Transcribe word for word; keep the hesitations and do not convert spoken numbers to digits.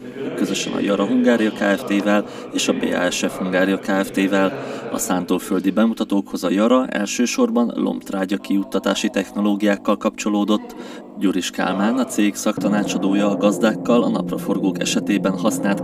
Közösen a Jara Hungária Kft-vel és a bé á es ef Hungária Kft-vel. A szántóföldi bemutatókhoz a Jara elsősorban lombtrágya kijuttatási technológiákkal kapcsolódott. Gyuris Kálmán, a cég szaktanácsadója a gazdákkal a napraforgók esetében használt